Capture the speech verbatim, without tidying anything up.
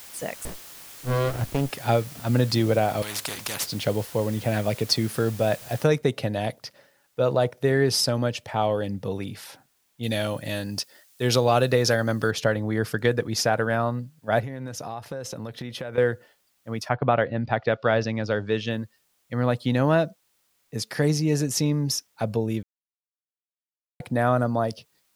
six. Well, I think I, I'm going to do what I always get guests in trouble for when you kind of have like a twofer, but I feel like they connect. But like there is so much power in belief, you know, and there's a lot of days I remember starting We Are For Good that we sat around right here in this office and looked at each other and we talk about our Impact Uprising as our vision. And we're like, you know what? As crazy as it seems, I believe now. And I'm like,